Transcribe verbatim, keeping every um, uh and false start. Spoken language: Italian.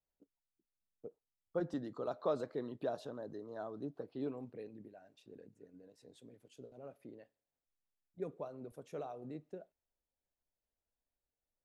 Poi ti dico, la cosa che mi piace a me dei miei audit è che io non prendo i bilanci delle aziende, nel senso me li faccio dare alla fine. Io quando faccio l'audit